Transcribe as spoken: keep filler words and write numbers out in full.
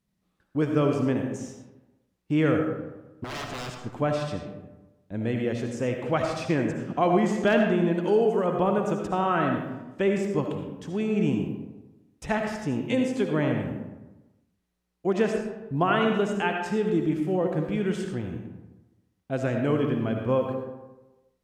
With those minutes, here, we have to ask the question, and maybe I should say questions. Are we spending an overabundance of time Facebooking, tweeting, texting, Instagramming, or just mindless activity before a computer screen? As I noted in my book,